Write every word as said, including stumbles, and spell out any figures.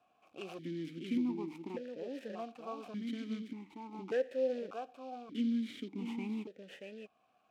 И за да не звучи много абстрактно, за мен това означава, когато, когато имаш отношение, отношение